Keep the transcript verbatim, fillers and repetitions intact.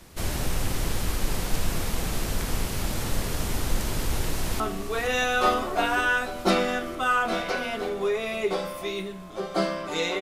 Well, I can find me any way you feel.